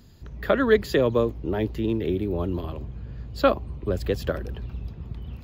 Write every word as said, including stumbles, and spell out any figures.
Cutter rig sailboat, nineteen eighty-one model. So let's get started.